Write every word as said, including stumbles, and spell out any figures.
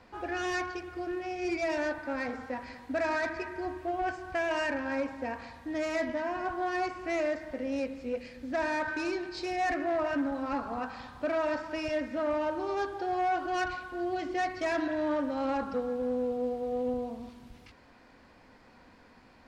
Братику, не лякайся, братику, постарайся, не давай сестриці за пів червоного, проси золотого у зятя молодого.